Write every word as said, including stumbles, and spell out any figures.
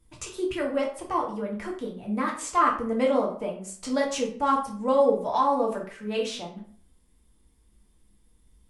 To keep your wits about you in cooking and not stop in the middle of things, to let your thoughts rove all over creation.